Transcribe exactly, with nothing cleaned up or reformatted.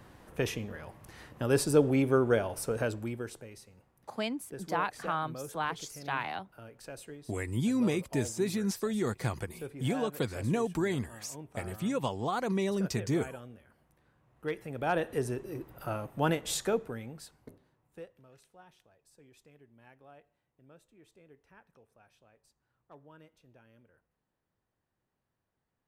fishing reel. Now this is a Weaver rail, so it has Weaver spacing. Quince dot com slash style. When you make decisions for your company, so you, you look for the no-brainers. And if you have a lot of mailing to do. Right on there. Great thing about it is it uh, one-inch scope rings fit most flashlights. So your standard Maglite and most of your standard tactical flashlights are one inch in diameter.